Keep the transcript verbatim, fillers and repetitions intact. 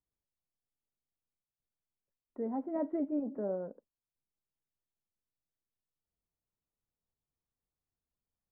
对，他现在最近的